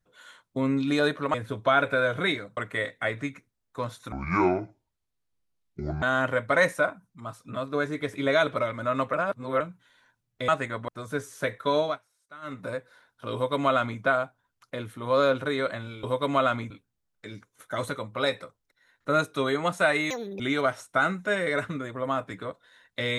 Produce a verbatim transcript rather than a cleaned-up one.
un lío diplomático en su parte del río, porque Haití construyó una represa, más, no te voy a decir que es ilegal, pero al menos no para nada, entonces secó bastante, redujo como a la mitad el flujo del río, redujo como a la mitad el cauce completo. Entonces tuvimos ahí un lío bastante grande diplomático. Eh,